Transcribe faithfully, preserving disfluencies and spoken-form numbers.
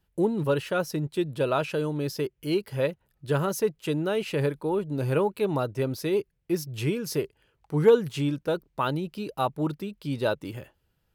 उन वर्षा सिंचित जलाशयों में से एक है जहाँ से चेन्नई शहर को नहरों के माध्यम से इस झील से पुझल झील तक पानी की आपूर्ति की जाती है।